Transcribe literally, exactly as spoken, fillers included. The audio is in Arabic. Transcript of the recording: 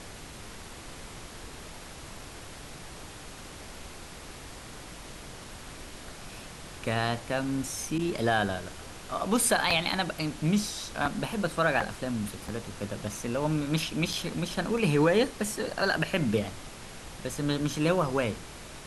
كتمثيل لا لا لا. بص يعني انا ب... مش بحب اتفرج على افلام ومسلسلات وكده، بس اللي هو مش مش مش هنقول هوايه، بس لا بحب يعني، بس م- مش اللي هو هوايه.